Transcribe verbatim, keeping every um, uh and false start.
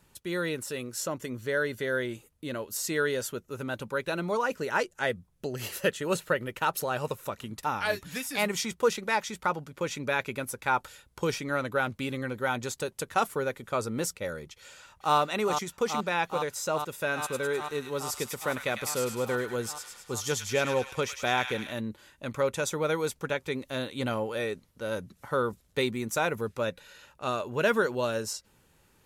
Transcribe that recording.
experiencing something very, very, you know, serious with, with a mental breakdown. And more likely, I, I believe that she was pregnant. Cops lie all the fucking time. Uh, this is... And if she's pushing back, she's probably pushing back against the cop, pushing her on the ground, beating her on the ground just to, to cuff her. That could cause a miscarriage. Um, anyway, she's pushing back, whether it's self-defense, whether it, it was a schizophrenic episode, whether it was, was just general pushback and, and, and protest, or whether it was protecting, uh, you know, uh, the, her baby inside of her. But uh, whatever it was,